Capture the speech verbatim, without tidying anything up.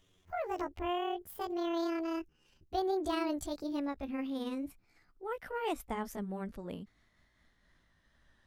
"Poor little bird," said Mariana, bending down and taking him up in her hands. "Why criest thou so mournfully?"